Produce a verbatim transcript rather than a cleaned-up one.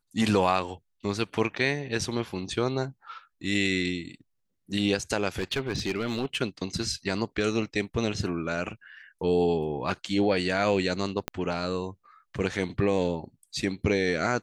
y lo hago. No sé por qué, eso me funciona y, y hasta la fecha me sirve mucho, entonces ya no pierdo el tiempo en el celular o aquí o allá o ya no ando apurado. Por ejemplo, siempre, ah,